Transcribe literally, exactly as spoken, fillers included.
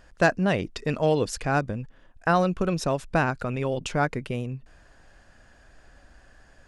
That night, in Olaf's cabin, Alan put himself back on the old track again.